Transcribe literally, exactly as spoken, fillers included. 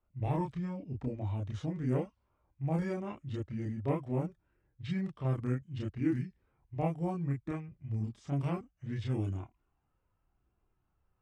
ᱵᱷᱟᱨᱚᱛᱤᱭᱚ ᱩᱯᱚᱢᱚᱦᱟᱫᱤᱥᱚᱢ ᱨᱮᱭᱟᱜ ᱢᱟᱨᱮᱭᱟᱱᱟᱜ ᱡᱟᱹᱛᱤᱭᱟᱹᱨᱤ ᱵᱟᱜᱽᱣᱟᱱ ᱡᱤᱢ ᱠᱚᱨᱵᱮᱴ ᱡᱟᱹᱛᱤᱭᱟᱹᱨᱤ ᱵᱟᱜᱽᱣᱟᱱ ᱢᱤᱫᱴᱟᱝ ᱢᱩᱲᱩᱫ ᱥᱟᱸᱜᱷᱟᱨ ᱨᱤᱡᱷᱟᱹᱣ ᱟᱱᱟᱜ ᱾